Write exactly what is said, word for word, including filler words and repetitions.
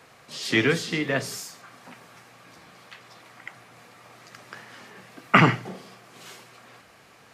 印です。